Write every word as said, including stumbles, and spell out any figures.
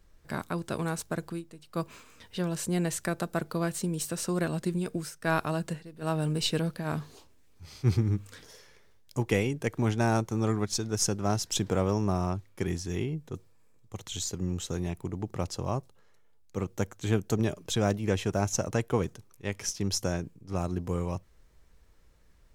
Auta u nás parkují teďko, že vlastně dneska ta parkovací místa jsou relativně úzká, ale tehdy byla velmi široká. OK, tak možná ten rok dva tisíce deset vás připravil na krizi, to, protože jste museli nějakou dobu pracovat. Pro, takže to mě přivádí k další otázce a to je COVID. Jak s tím jste zvládli bojovat?